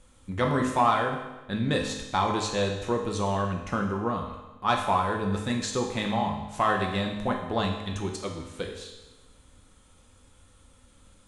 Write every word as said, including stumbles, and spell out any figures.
Montgomery fired and missed, bowed his head, threw up his arm, and turned to run. I fired, and the thing still came on, fired again, point blank into its ugly face.